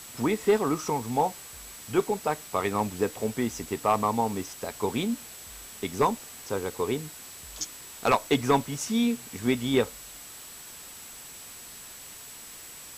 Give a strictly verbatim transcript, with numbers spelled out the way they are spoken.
Vous pouvez faire le changement de contact. Par exemple, vous êtes trompé, c'était pas à maman, mais c'était à Corinne. Exemple, message à Corinne. Alors, exemple ici, je vais dire